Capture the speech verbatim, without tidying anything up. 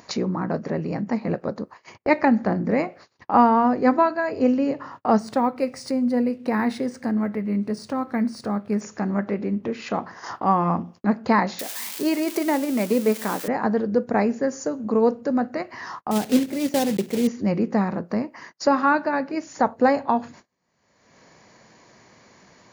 Achieve ಮಾಡೋದ್ರಲ್ಲಿ ಅಂತ ಹೇಳ್ಬೋದು. ಯಾಕಂತಂದರೆ ಯಾವಾಗ ಇಲ್ಲಿ stock ಎಕ್ಸ್ಚೇಂಜಲ್ಲಿ cash is converted into stock and stock is converted into Shah cash ಈ ರೀತಿಯಲ್ಲಿ ನಡಿಬೇಕಾದ್ರೆ ಅದರದ್ದು ಪ್ರೈಸಸ್ಸು ಗ್ರೋತ್ ಮತ್ತು ಇನ್ಕ್ರೀಸ್ ಆರ್ ಡಿಕ್ರೀಸ್ ನಡೀತಾ ಇರುತ್ತೆ. ಸೊ ಹಾಗಾಗಿ ಸಪ್ಲೈ ಆಫ್